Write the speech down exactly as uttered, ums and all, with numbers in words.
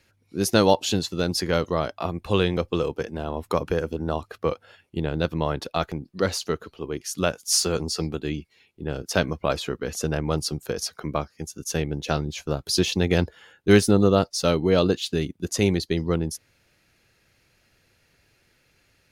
there's no options for them to go, right, I'm pulling up a little bit now, I've got a bit of a knock, but, you know, never mind, I can rest for a couple of weeks, let certain somebody, you know, take my place for a bit, and then when some fit, I come back into the team and challenge for that position again. There is none of that. So we are literally, the team has been running